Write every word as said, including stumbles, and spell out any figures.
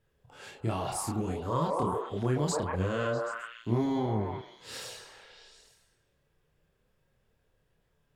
いやーすごいなと思いましたね。うん